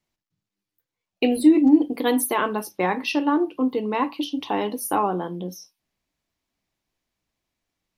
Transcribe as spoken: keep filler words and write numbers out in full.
Im Süden grenzt er an das Bergische Land und den märkischen Teil des Sauerlandes.